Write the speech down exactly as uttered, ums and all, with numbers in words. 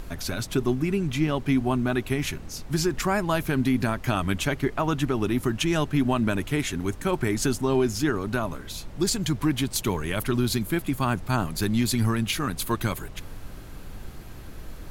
access to the leading G L P one medications. Visit try life M D dot com and check your eligibility for G L P one medication with copays as low as zero dollars. Listen to Bridget's story after losing fifty-five pounds and using her insurance for coverage.